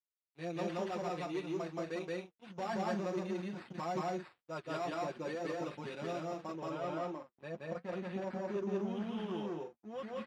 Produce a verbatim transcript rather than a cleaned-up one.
né? Não, não nas avenidas, mas também nos bairros, nas avenidas mais da Gávea, da Bela, da Boirana, Panorama, né? Para que a gente possa ter um uso